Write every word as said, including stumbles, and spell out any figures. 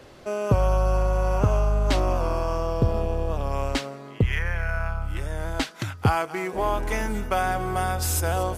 I be walking by myself